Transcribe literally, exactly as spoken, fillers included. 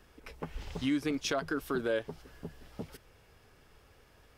using Chucker for the